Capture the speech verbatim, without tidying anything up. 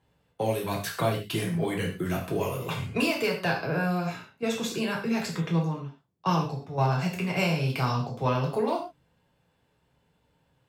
olivat kaikkien muiden yläpuolella. Mieti, että ö, joskus siinä yhdeksänkymmentäluvun alkupuolella, hetkinen eikä alkupuolella, kun